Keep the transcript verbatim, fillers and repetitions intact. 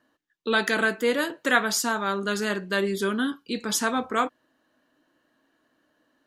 La carretera travessava el desert d'Arizona i passava prop de Phoenix.